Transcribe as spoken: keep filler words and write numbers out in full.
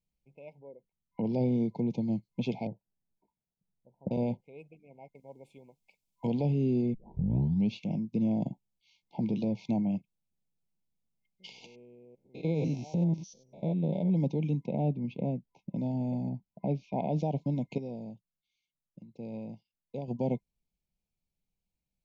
انت ايه اخبارك؟ والله كله تمام ماشي الحال. الحمد لله آه بخير. ايه الدنيا معاك النهارده في يومك؟ والله ماشي يعني الدنيا الحمد لله في نعمة يعني. إيه إيه انا قاعد. بس قبل قبل ما تقول لي انت قاعد ومش قاعد، انا عايز عايز اعرف منك كده، انت ايه اخبارك